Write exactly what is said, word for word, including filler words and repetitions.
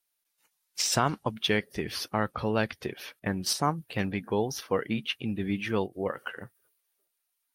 Some objectives are collective, and some can be goals for each individual worker.